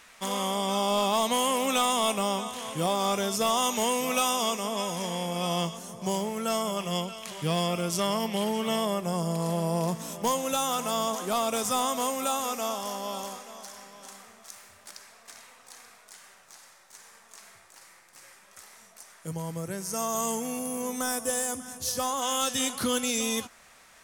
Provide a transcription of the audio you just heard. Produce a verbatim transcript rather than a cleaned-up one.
مولانا یا رضا مولانا مولانا یا رضا مولانا مولانا یا رضا مولانا امام رضا اومده شادی کنی